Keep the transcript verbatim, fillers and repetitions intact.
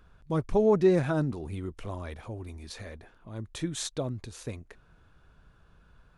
"My poor dear Handel," he replied, holding his head, "I am too stunned to think."